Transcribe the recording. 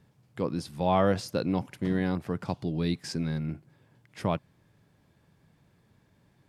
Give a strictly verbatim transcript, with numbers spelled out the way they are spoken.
got this virus that knocked me around for a couple of weeks, and then tried